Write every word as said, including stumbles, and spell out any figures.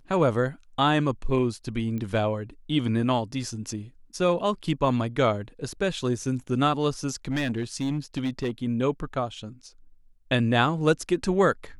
However, I'm opposed to being devoured, even in all decency, so I'll keep on my guard, especially since the Nautilus's commander seems to be taking no precautions. And now let's get to work.